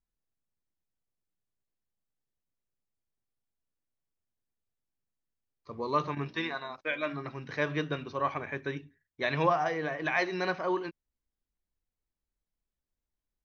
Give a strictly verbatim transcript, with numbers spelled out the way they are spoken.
طب والله طمنتني، انا فعلا انا كنت خايف جدا بصراحه من الحته دي. يعني هو العادي ان انا في اول